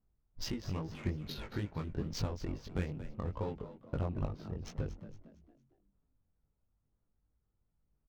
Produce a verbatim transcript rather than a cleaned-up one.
Seasonal streams frequent in southeast Spain are called ramblas instead.